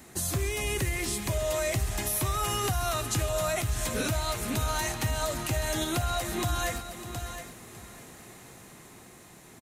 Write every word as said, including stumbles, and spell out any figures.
Swedish boy, full of joy, love my elk and love my